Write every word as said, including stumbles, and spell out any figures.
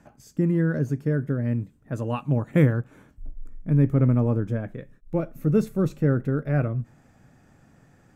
skinnier as the character and has a lot more hair, and they put him in a leather jacket. But for this first character, Adam,